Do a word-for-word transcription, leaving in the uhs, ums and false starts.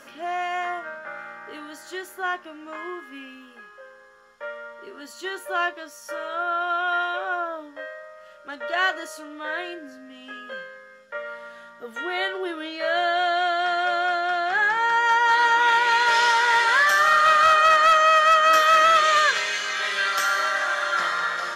hair. It was just like a movie. It was just like a song. My God, this reminds me of when we were young.